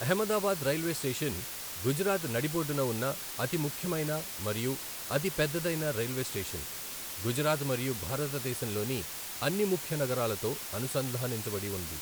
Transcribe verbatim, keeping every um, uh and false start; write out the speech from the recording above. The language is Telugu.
అహ్మదాబాద్ రైల్వే స్టేషన్ గుజరాత్ నడిబొడ్డున ఉన్న అతి ముఖ్యమైన మరియు అతి పెద్దదైన రైల్వే స్టేషన్, గుజరాత్ మరియు భారతదేశంలోని అన్ని ముఖ్య నగరాలతో అనుసంధానించబడి ఉంది.